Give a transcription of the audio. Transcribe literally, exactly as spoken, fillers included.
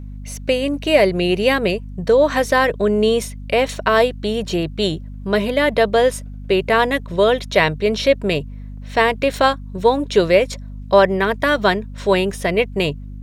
Spain के Almeria में दो हजार उन्नीस F I P J P महिला डबल्स पेटानक वर्ल्ड चैंपियनशिप में फ़ैटिफा वोंगचुवेज और नांटावन फुएंगसनिट ने